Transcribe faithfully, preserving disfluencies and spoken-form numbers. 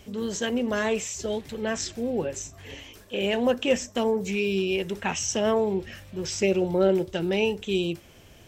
dos animais soltos nas ruas. É uma questão de educação do ser humano também, que